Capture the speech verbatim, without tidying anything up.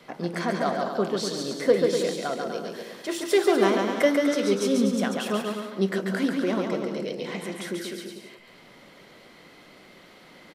你看到的，或者是你特意选到的那个，就是最后来跟跟这个经理讲说，你可不可以不要跟那个女孩子出去？